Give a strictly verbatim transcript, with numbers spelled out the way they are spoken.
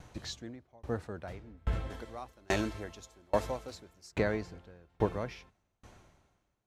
Extremely popular for diving. We've got Rathlin Island here just to the north of us with the Skerries of the Portrush.